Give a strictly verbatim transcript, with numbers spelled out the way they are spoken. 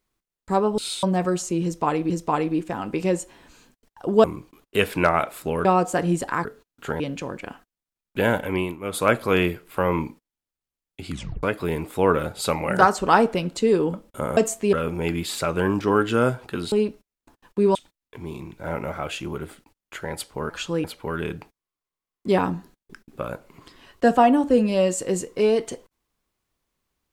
probably will never see his body his body be found, because what um, if not Florida odds that he's actually in Georgia? Yeah, I mean, most likely from he's likely in Florida somewhere. That's what I think too. Uh, What's the uh, maybe southern Georgia? Because we will. I mean, I don't know how she would have transport actually transported. Yeah, but the final thing is, is it